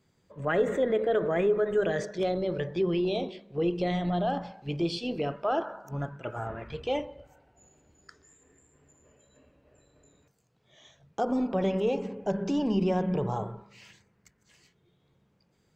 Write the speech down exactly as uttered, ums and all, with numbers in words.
Y से लेकर Y one जो राष्ट्रीय आय में वृद्धि हुई है वही क्या है हमारा विदेशी व्यापार गुणक प्रभाव है। ठीक है, अब हम पढ़ेंगे अति निर्यात प्रभाव।